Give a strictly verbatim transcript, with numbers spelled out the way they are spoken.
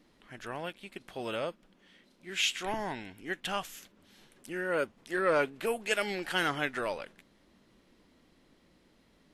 Hydraulic, you could pull it up. You're strong. You're tough. You're a, you're a go-get-'em kind of hydraulic.